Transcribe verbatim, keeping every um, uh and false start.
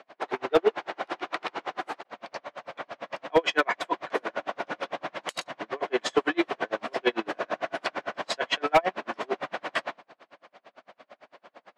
تنقبض أول شي راح تفك البرغي السفلي البرغي السكشن لاين